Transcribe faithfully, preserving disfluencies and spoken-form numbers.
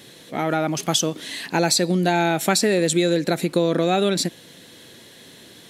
Ahora damos paso a la segunda fase de desvío del tráfico rodado.